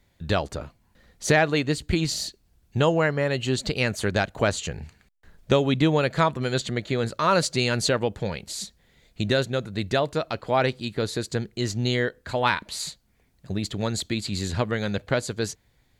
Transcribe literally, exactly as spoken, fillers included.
Delta. Sadly, this piece nowhere manages to answer that question, though we do want to compliment Mister McEwen's honesty on several points. He does note that the Delta aquatic ecosystem is near collapse. At least one species is hovering on the precipice